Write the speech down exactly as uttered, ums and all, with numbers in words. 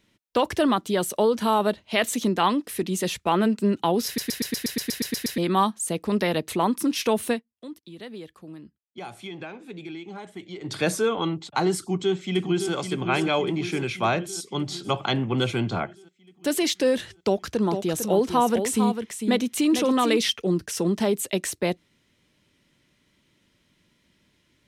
Doktor Matthias Oldhaver, herzlichen Dank für diese spannenden Ausführungen zum Thema sekundäre Pflanzenstoffe und ihre Wirkungen. Ja, vielen Dank für die Gelegenheit, für Ihr Interesse und alles Gute, viele Grüße aus dem Rheingau in die schöne Schweiz und noch einen wunderschönen Tag. Das ist der Doktor Matthias Oldhaver, Medizinjournalist und Gesundheitsexperte.